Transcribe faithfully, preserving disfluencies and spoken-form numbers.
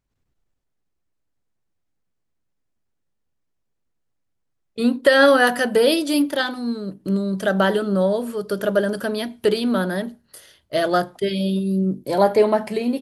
Então, eu acabei de entrar num, num trabalho novo, estou trabalhando com a minha prima, né? Ela tem, ela tem uma clínica.